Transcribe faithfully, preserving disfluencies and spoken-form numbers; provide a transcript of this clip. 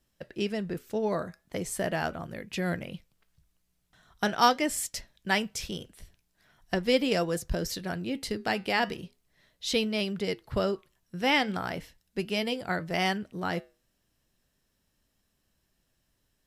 even before they set out on their journey. On August nineteenth, a video was posted on YouTube by Gabby. She named it, quote, Van Life, beginning our van life